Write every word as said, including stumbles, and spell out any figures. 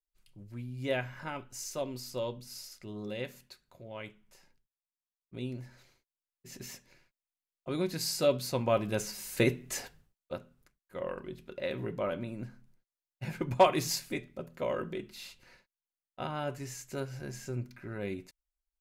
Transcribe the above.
We uh, have some subs left. Quite. I mean, this is. Are we going to sub somebody that's fit but garbage? But everybody, I mean, everybody's fit but garbage. Ah, this stuff isn't great.